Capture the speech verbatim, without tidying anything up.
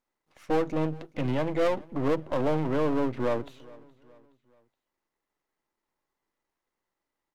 Fortland and Yango grew up along railroad routes.